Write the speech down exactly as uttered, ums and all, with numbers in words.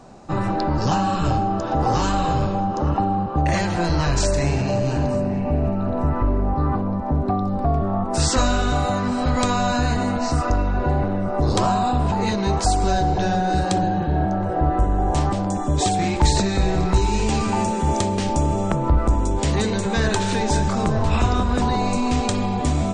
Love, love, everlasting. Sunrise, love in its splendor speaks to me in a metaphysical harmony.